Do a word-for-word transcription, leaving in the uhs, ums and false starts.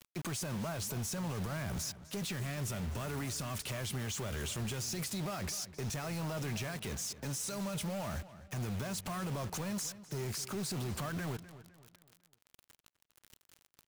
fifty percent less than similar brands. Get your hands on buttery soft cashmere sweaters from just sixty bucks, Italian leather jackets, and so much more. And the best part about Quince, they exclusively partner with